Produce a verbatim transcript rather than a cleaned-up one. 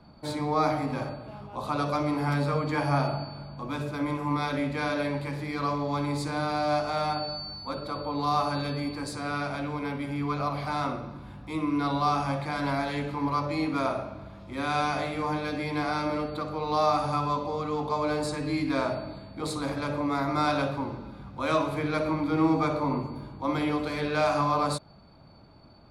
واحدة وخلق منها زوجها وبث منهما رجالا كثيرا ونساء واتقوا الله الذي تساءلون به والأرحام إن الله كان عليكم رقيبا. يا أيها الذين آمنوا اتقوا الله وقولوا قولا سديدا يصلح لكم أعمالكم ويغفر لكم ذنوبكم ومن يطع الله ورسوله